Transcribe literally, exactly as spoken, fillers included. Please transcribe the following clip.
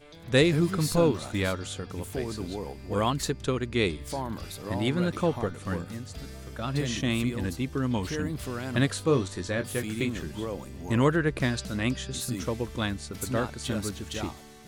They who composed the outer circle of faces were on tiptoe to gaze, and even the culprit for an instant forgot his shame in a deeper emotion and exposed his abject features in order to cast an anxious and troubled glance at the dark assemblage of sheep.